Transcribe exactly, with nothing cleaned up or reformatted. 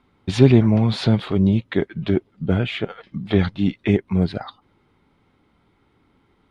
Les éléments symphoniques de Bach, Verdi et Mozart.